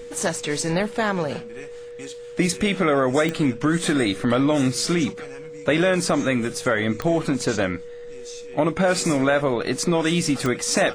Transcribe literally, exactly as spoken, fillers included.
ancestors in their family. These people are awaking brutally from a long sleep. They learn something that's very important to them. On a personal level, it's not easy to accept